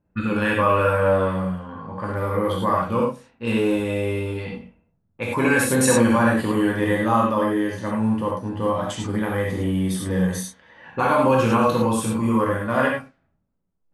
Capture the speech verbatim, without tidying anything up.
Dottor Nepal, ho cambiato proprio sguardo e, e quella è un'esperienza che voglio fare perché voglio vedere l'alba, voglio vedere il tramonto appunto a cinquemila metri sull'Everest. La Cambogia è un altro posto in cui io vorrei andare